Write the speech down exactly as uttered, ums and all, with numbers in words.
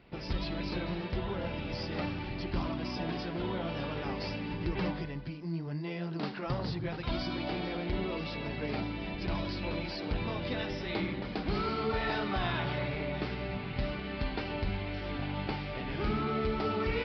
Since you served the word that you said, took all of the sins of the world that were lost. You were broken and beaten, you were nailed to a cross. You grabbed the keys of the kingdom and you rose from the grave. Did all this for me, so what more can I say? Who am I?